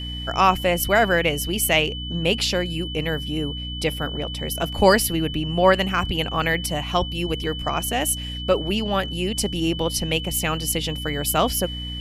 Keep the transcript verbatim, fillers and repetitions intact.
or office, wherever it is, we say, make sure you interview different realtors. Of course, we would be more than happy and honored to help you with your process, but we want you to be able to make a sound decision for yourself. So